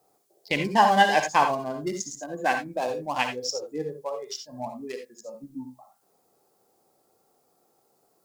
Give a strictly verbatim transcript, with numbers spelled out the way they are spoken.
که می‌تواند از توانایی سیستم زمین برای مهیاسازی رفاه اجتماعی و اقتصادی دور کند.